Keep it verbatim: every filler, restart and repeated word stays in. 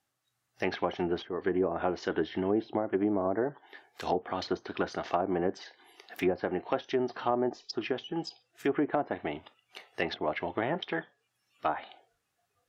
Thanks for watching this short video on how to set up the Genoa Smart Baby Monitor. The whole process took less than five minutes. If you guys have any questions, comments, suggestions, feel free to contact me. Thanks for watching Walker Hamster. Bye.